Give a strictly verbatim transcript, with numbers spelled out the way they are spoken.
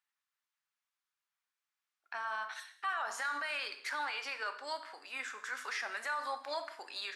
呃，它好像被称为这个波普艺术之父。什么叫做波普艺术？